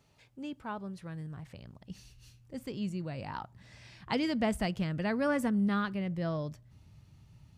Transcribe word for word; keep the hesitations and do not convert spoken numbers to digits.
Knee problems run in my family. That's the easy way out. I do the best I can, but I realize I'm not going to build